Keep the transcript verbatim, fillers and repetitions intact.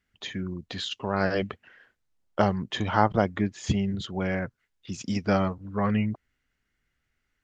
to describe, um, to have like good scenes where he's either running